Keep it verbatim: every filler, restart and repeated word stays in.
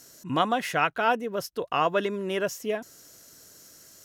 मम शाकादिवस्तु आवलिं निरस्य